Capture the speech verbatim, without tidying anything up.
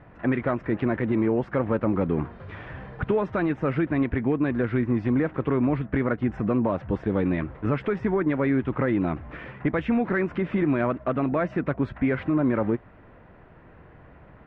Американской киноакадемии «Оскар» в этом году. Кто останется жить на непригодной для жизни земле, в которую может превратиться Донбасс после войны? За что сегодня воюет Украина? И почему украинские фильмы о Донбассе так успешны на мировых